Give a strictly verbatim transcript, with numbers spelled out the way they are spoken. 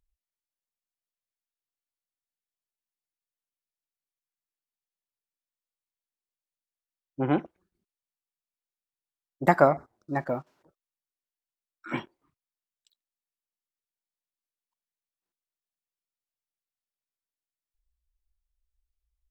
Mmh. D'accord, d'accord.